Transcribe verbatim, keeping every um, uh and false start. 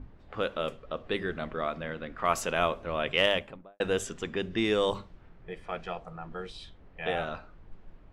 put a, a bigger number on there, then cross it out. They're like, yeah, come buy this. It's a good deal. They fudge all the numbers. Yeah. yeah.